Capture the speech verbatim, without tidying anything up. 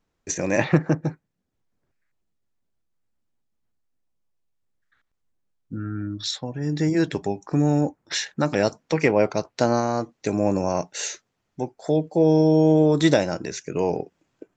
ですよね。うん、それで言うと僕も、なんかやっとけばよかったなって思うのは、僕高校時代なんですけど、